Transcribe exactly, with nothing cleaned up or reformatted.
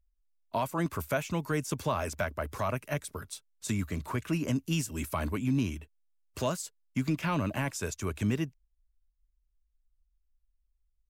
Offering professional-grade supplies backed by product experts so you can quickly and easily find what you need. Plus, you can count on access to a committed